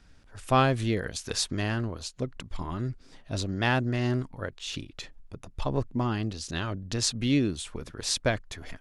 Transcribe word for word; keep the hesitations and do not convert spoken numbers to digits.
For five years this man was looked upon as a madman or a cheat, but the public mind is now disabused with respect to him.